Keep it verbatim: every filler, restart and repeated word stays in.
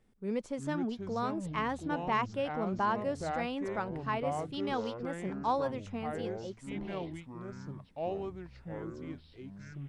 Rheumatism, weak lungs, asthma, backache, lumbago, strains, bronchitis, female weakness, and all other transient aches and pains.